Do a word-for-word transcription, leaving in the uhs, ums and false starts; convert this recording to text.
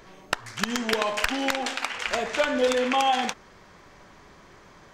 Diwaku est un élément important.